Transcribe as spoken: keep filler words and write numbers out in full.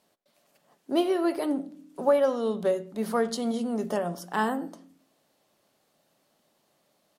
Maybe we can wait a little bit before changing details and...